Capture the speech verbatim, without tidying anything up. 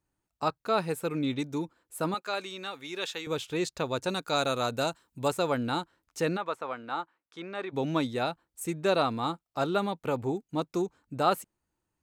ಅಕ್ಕ ಹೆಸರು ನೀಡಿದ್ದು ಸಮಕಾಲೀನ ವೀರಶೈವ ಶ್ರೇಷ್ಠ ವಚನಕಾರರಾದ ಬಸವಣ್ಣ, ಚೆನ್ನಬಸವಣ್ಣ, ಕಿನ್ನರಿ ಬೊಮ್ಮಯ್ಯ, ಸಿದ್ದರಾಮ, ಅಲ್ಲಮಪ್ರಭು ಮತ್ತು ದಾಸಿ